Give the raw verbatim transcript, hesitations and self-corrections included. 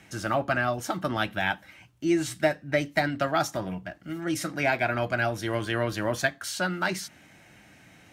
is an Opinel, something like that, is that they tend to rust a little bit. And recently I got an Opinel zero zero zero six, and nice